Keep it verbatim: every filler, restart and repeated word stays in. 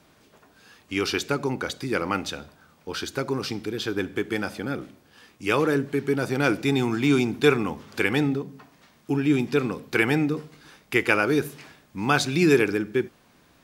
Y os está con Castilla-La Mancha, os está con los intereses del P P nacional. Y ahora el P P nacional tiene un lío interno tremendo, un lío interno tremendo, que cada vez más líderes del P P